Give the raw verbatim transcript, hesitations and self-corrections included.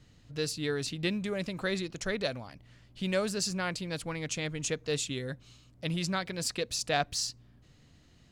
this year is he didn't do anything crazy at the trade deadline. He knows this is not a team that's winning a championship this year, and he's not going to skip steps